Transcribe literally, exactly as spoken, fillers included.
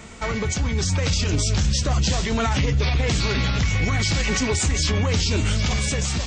In between the stations, start jogging when I hit the pavement. Ran straight into a situation.